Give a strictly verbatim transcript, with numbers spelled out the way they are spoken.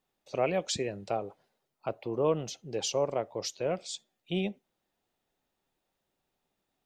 Austràlia Occidental, a turons de sorra costers i